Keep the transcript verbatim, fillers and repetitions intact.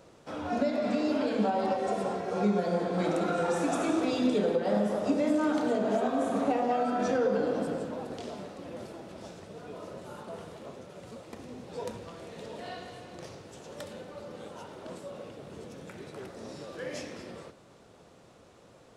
Medellin invites women weighing sixty-three kilograms, Ivana Netherlands, Hermann, Germany.